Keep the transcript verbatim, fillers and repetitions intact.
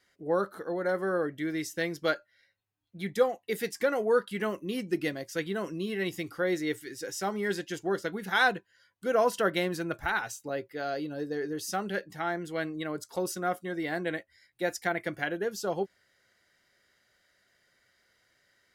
work or whatever, or do these things, but you don't, if it's going to work, you don't need the gimmicks. Like, you don't need anything crazy. If it's, some years it just works. Like, we've had good all-star games in the past. Like, uh, you know, there, there's some t- times when, you know, it's close enough near the end and it gets kind of competitive. So hope